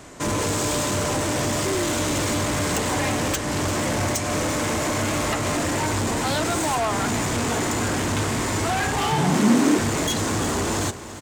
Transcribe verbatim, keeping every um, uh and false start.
A little bit more.